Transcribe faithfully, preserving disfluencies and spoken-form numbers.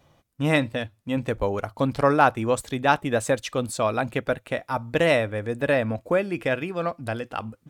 Niente, niente paura. Controllate i vostri dati da Search Console, anche perché a breve vedremo quelli che arrivano dalle tab